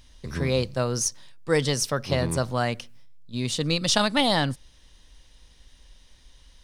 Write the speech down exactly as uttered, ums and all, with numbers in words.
to mm-hmm. create those bridges for kids mm-hmm. of like, you should meet Michelle McMahon.